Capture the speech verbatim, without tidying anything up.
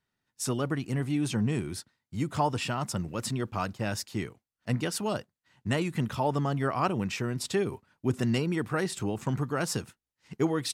Celebrity interviews or news, you call the shots on what's in your podcast queue. And guess what? Now you can call them on your auto insurance too with the Name Your Price tool from Progressive. It works